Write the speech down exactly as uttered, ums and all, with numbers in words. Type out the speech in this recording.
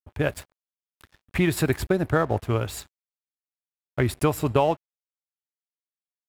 a pit. Peter said, explain the parable to us. Are you still so dull?